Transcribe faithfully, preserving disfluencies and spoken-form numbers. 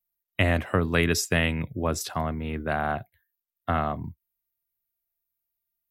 And her latest thing was telling me that um,